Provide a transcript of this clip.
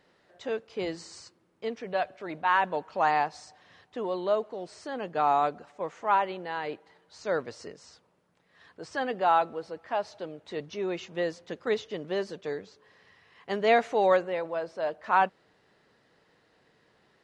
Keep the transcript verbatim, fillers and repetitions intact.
took his introductory Bible class to a local synagogue for Friday night services. The synagogue was accustomed to Jewish vis- to Christian visitors, and therefore there was a cod-